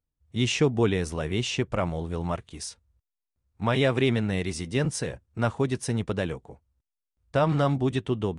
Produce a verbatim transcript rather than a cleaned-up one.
Еще более зловеще промолвил маркиз. Моя временная резиденция находится неподалеку. Там нам будет удобно.